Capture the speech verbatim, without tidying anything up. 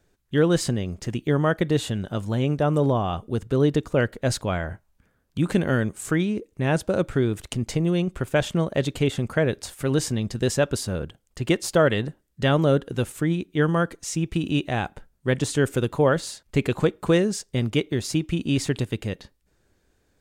You're listening to the Earmark edition of Laying Down the Law with Billy DeClercq, Esquire. You can earn free N A S B A-approved continuing professional education credits for listening to this episode. To get started, download the free Earmark C P E app, register for the course, take a quick quiz, and get your C P E certificate.